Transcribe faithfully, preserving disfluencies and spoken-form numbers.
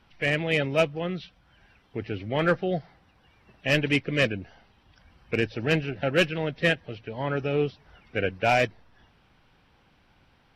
family and loved ones, which is wonderful and to be commended. But its original intent was to honor those that had died